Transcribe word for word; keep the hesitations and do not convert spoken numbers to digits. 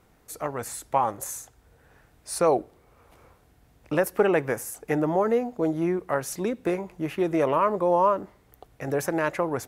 a response. So let's put it like this. In the morning, when you are sleeping, you hear the alarm go on, and there's a natural response.